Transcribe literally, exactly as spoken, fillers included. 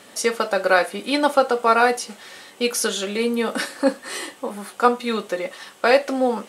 все фотографии и на фотоаппарате, и, к сожалению, в компьютере. Поэтому